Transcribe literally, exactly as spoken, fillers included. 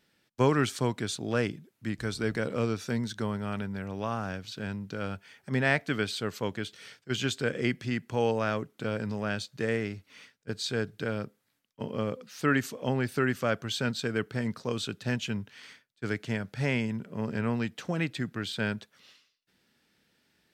voters focus late because they've got other things going on in their lives. And, uh, I mean, activists are focused. There was just an A P poll out uh, in the last day that said uh, uh, thirty only thirty-five percent say they're paying close attention to the campaign, and only twenty-two percent